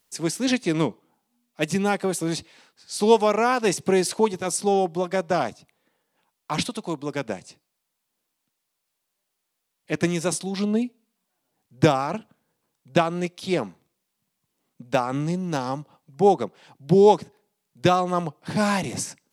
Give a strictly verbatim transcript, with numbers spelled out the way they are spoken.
Вы слышите, ну, одинаковое слово. Слово «радость» происходит от слова «благодать». А что такое благодать? Это незаслуженный дар, данный кем? Данный нам Богом. Бог дал нам харис.